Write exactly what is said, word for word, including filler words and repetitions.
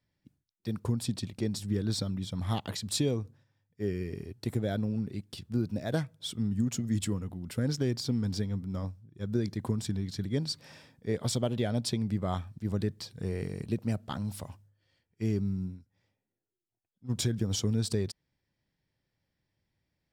den kunstig intelligens, vi alle sammen ligesom har accepteret. Øh, det kan være, at nogen ikke ved, at den er der, som YouTube-videoen og Google Translate, som man tænker, nå, jeg ved ikke, det er kunstig intelligens. Øh, og så var der de andre ting, vi var, vi var lidt, øh, lidt mere bange for. Øh, nu talte vi om sundhedsstat.